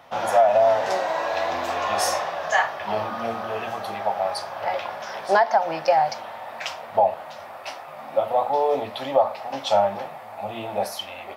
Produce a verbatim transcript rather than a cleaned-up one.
mwatanguye ryari? Bon, ndavuga ko ni turi bakuru cyane muri industry